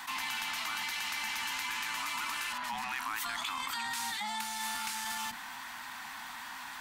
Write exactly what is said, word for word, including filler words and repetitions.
Only by technology.